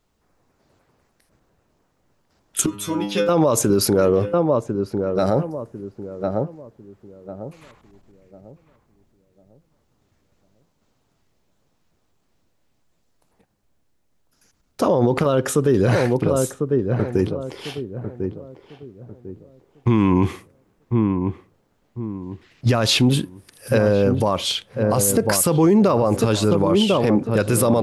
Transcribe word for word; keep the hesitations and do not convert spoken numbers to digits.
Tu- Turnike'den bahsediyorsun galiba. Tam bahsediyorsun galiba. Aha. Tam bahsediyorsun galiba. Aha. Tam bahsediyorsun galiba. Aha. Aha. Tamam, o kadar kısa değil ha. Tamam, o kadar Biraz. kısa değil ha. Çok değil. O kadar kısa değil ha. Çok değil. Çok değil. Hmm. Hmm. Hmm. Ya şimdi, e, var. Aslında kısa boyun da avantajları var. Hem ya dezavantajları